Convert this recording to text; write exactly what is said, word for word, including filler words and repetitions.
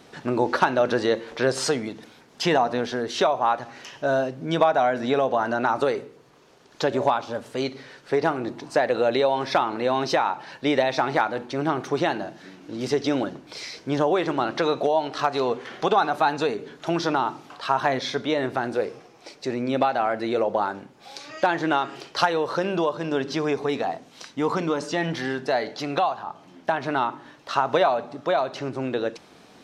能够看到这些这些词语，提到就是效法他，呃，尼巴的儿子耶罗波安的纳罪。这句话是非非常在这个列王上、列王下、历代上下都经常出现的一些经文。你说为什么呢？这个国王他就不断的犯罪，同时呢他还使别人犯罪，就是尼巴的儿子耶罗波安。但是呢他有很多很多的机会悔改，有很多先知在警告他，但是呢他不要不要听从这个